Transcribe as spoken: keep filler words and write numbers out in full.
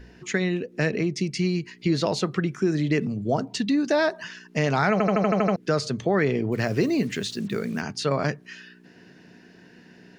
trained at A T T. He was also pretty clear that he didn't want to do that. And I don't know if Dustin Poirier would have any interest in doing that. So I,